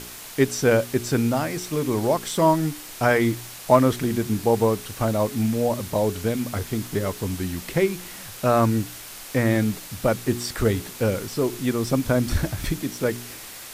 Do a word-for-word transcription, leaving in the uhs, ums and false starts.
It's a, it's a nice little rock song. I honestly didn't bother to find out more about them. I think they are from the U K. Um, and but it's great. Uh, so, you know, sometimes I think it's like